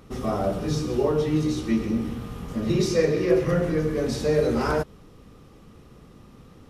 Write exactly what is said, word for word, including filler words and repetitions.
Five. This is the Lord Jesus speaking. And he said, ye have heard it has been said, and I